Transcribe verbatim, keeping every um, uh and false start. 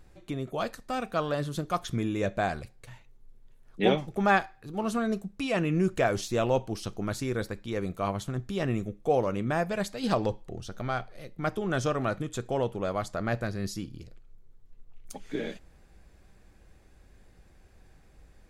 niin kuin aika tarkalleen semmoisen kaksi milliä päällekkäin. Kun, kun mä, mulla on semmoinen niin kuin pieni nykäys siellä lopussa, kun mä siirrän sitä Kievin kahvasta, semmoinen pieni niin kuin kolo, niin mä en vedä sitä ihan loppuun. Mä, mä tunnen sormella, että nyt se kolo tulee vastaan, mä etän sen siihen. Okei. Okay.